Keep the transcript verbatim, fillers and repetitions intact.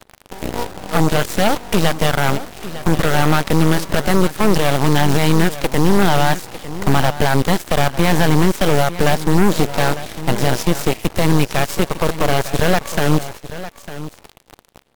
Entre el cel i la terra, un programa que només pretén difondre algunes eines que tenim a l'abast, com ara plantes, teràpies, aliments saludables, música, exercici i tècniques psicocorporals i relaxants